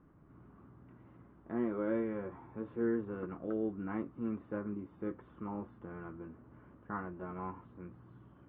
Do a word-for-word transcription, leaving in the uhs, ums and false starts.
Anyway, uh, this here is an old nineteen seventy-six small stone I've been trying to demo since